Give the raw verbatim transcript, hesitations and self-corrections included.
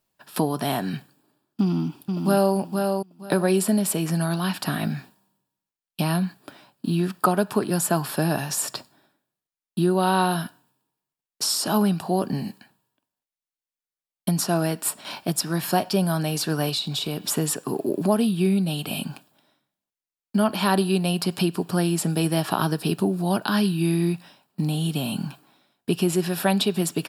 for them. Mm, mm, well, well, a reason, a season, or a lifetime. Yeah? You've got to put yourself first. You are so important. And so it's it's reflecting on these relationships as what are you needing? Not how do you need to people please and be there for other people. What are you needing? Because if a friendship has become